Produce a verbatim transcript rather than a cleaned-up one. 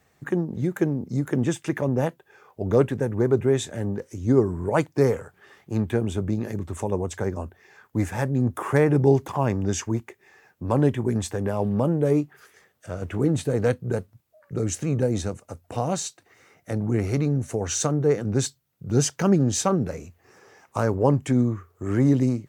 You can, you can, you can just click on that or go to that web address and you're right there in terms of being able to follow what's going on. We've had an incredible time this week, Monday to Wednesday. Now, Monday uh, to Wednesday, that, that those three days have, have passed, and we're heading for Sunday. And this, this coming Sunday, I want to really